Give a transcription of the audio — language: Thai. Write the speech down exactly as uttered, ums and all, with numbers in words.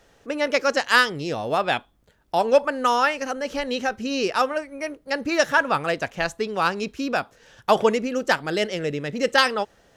ไม่งั้นแกก็จะอ้างอย่างนี้หรอว่าแบบอ๋องบมันน้อยก็ทำได้แค่นี้ครับพี่เอางั้นงั้นพี่จะคาดหวังอะไรจากแคสติ้งวะงี้พี่แบบเอาคนที่พี่รู้จักมาเล่นเองเลยดีไหมพี่จะจ้างน้อง